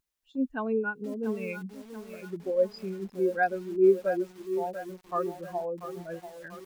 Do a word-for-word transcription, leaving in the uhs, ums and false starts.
Fortune telling not know the name. The boy seemed to be rather relieved by this result and was part of the hologram by the parents.